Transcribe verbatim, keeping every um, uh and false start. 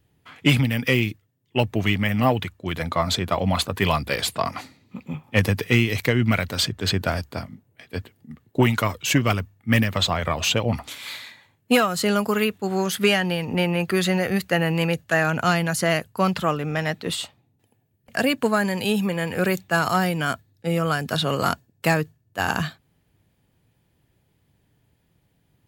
ihminen ei loppuviimein nauti kuitenkaan siitä omasta tilanteestaan. Että et ei ehkä ymmärretä sitten sitä, että et, et, kuinka syvälle menevä sairaus se on. Joo, silloin kun riippuvuus vie, niin, niin, niin kyllä sinne yhteinen nimittäjä on aina se kontrollin menetys. Riippuvainen ihminen yrittää aina jollain tasolla käyttää